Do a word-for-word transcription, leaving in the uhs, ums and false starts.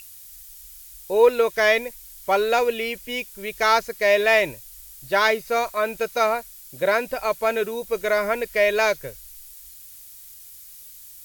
ओ लोकनि पल्लव लिपिक विकास कयलनि, जाहिसँ अन्ततः ग्रन्थ अपन रूप ग्रहण कयलक।